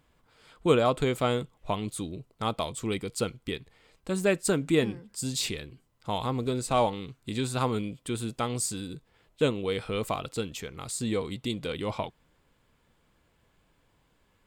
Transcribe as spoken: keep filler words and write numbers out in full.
为了要推翻皇族，然后导出了一个政变。但是在政变之前，嗯哦、他们跟沙王，也就是他们就是当时认为合法的政权啦，是有一定的友好。